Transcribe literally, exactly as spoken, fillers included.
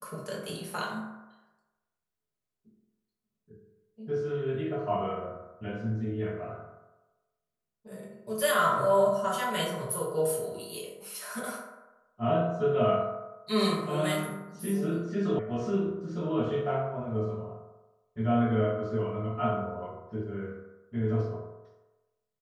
苦的地方。这是一个好的人生经验吧。嗯，我这样我好像没怎么做过服务业。啊，真的。嗯，我没嗯，其服务业。实其实我是就是我有去当过那个什么，你知道那个不是有那个按摩，就是那个叫什么？